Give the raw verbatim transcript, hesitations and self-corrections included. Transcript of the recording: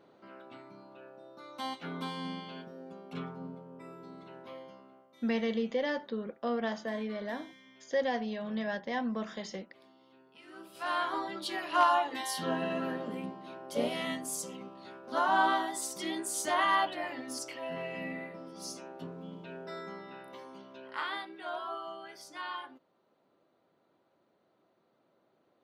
Bere literatur obraz ari dela, zera dio une batean Borgesek. You found your heart swirling, dancing, lost in Saturn's curves. I know it's not